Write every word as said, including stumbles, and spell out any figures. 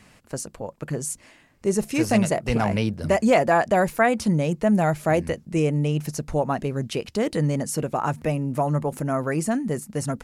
for support because there's a few things at play. Then they'll need them. That, yeah, they're, they're afraid to need them. They're afraid mm. that their need for support might be rejected, and then it's sort of like, I've been vulnerable for no reason. There's there's no